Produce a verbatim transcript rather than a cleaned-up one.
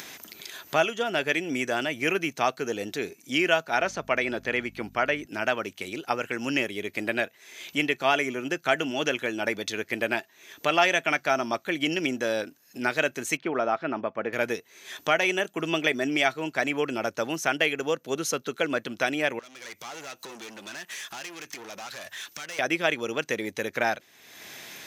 பலுஜா நகரின் மீதான இறுதி தாக்குதல் என்று ஈராக் அரச படையினர் தெரிவிக்கும் படை நடவடிக்கையில் அவர்கள் முன்னேறியிருக்கின்றனர். இன்று காலையிலிருந்து கடும் மோதல்கள் நடைபெற்றிருக்கின்றன. பல்லாயிரக்கணக்கான மக்கள் இன்னும் இந்த நகரத்தில் சிக்கியுள்ளதாக நம்பப்படுகிறது. படையினர் குடும்பங்களை மென்மையாகவும் கனிவோடு நடத்தவும், சண்டையிடுவோர் பொது சொத்துக்கள் மற்றும் தனியார் உடைமைகளை பாதுகாக்கவும் வேண்டும் என அறிவுறுத்தியுள்ளதாக படை அதிகாரி ஒருவர் தெரிவித்திருக்கிறார்.